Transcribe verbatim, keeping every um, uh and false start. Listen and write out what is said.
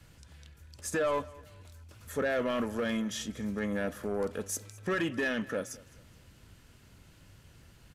Still, for that amount of range, you can bring that forward. It's pretty damn impressive.